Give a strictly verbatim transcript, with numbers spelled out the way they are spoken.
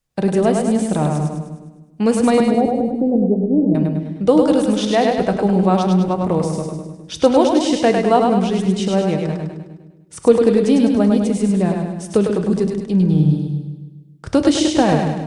Родилась не сразу. Мы с моим опытом долго размышляли по такому важному вопросу, что можно считать главным в жизни человека. Сколько людей на планете Земля, столько будет и мнений. Кто-то считает,